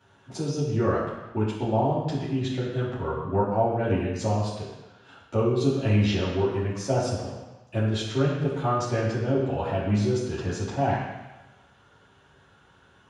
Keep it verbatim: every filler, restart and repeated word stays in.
Provinces of Europe, which belonged to the Eastern Emperor, were already exhausted. Those of Asia were inaccessible, and the strength of Constantinople had resisted his attack.